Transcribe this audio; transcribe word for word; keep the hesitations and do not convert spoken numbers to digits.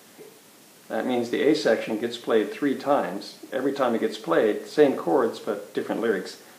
That means the A section gets played three times. Every time it gets played, same chords but different lyrics.